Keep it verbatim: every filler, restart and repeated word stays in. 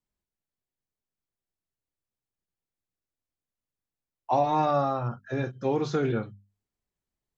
Aa, evet doğru söylüyorsun.